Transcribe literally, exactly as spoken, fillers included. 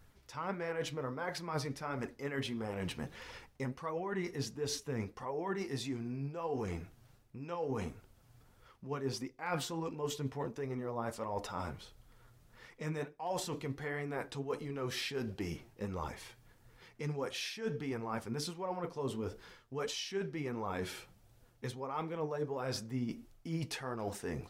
Time management, or maximizing time, and energy management. And priority is this thing. Priority is you knowing, knowing what is the absolute most important thing in your life at all times. And then also comparing that to what you know should be in life. In what should be in life, and this is what I want to close with, what should be in life is what I'm going to label as the eternal things.